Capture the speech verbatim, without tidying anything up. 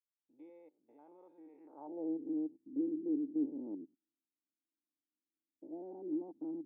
ये जानवरों से रिलेटेड आगे है कि दिन के ऋतु है।